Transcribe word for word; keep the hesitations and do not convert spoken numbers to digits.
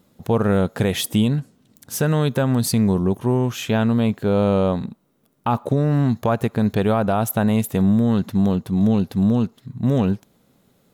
popor creștin, să nu uităm un singur lucru și anume că acum, poate că în perioada asta ne este mult, mult, mult, mult, mult